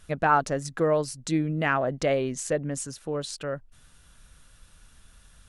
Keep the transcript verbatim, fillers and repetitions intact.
about as girls do nowadays," said Missus Forster.